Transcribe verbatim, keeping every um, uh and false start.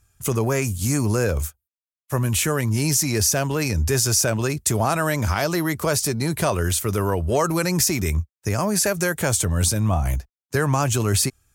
for the way you live. From ensuring easy assembly and disassembly to honoring highly requested new colors for their award-winning seating, they always have their customers in mind. Their modular seating